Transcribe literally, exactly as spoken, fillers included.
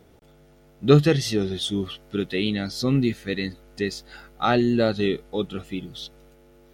Dos tercios de sus proteínas son diferentes a las de otros virus.